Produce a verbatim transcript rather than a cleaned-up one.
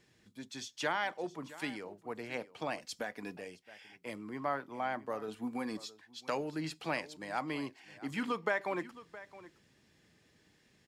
this giant open field where they had plants back in the day. And we, my Lion brothers, we went and stole these plants, man. I mean, if you look back on it,